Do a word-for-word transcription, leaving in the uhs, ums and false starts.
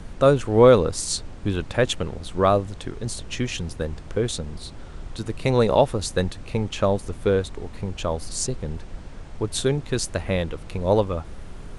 Those royalists whose attachment was rather to institutions than to persons, to the kingly office than to King Charles the First or King Charles the Second, would soon kiss the hand of King Oliver.